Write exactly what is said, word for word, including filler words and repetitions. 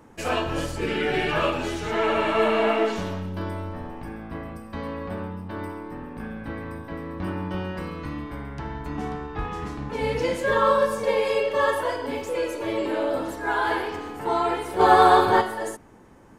Of the Spirit of His church. It is no stained glass that makes these windows bright, for it's love that's the